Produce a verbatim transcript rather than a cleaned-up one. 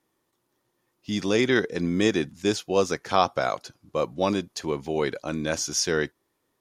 He later admitted this was a cop-out, but wanted to avoid unnecessary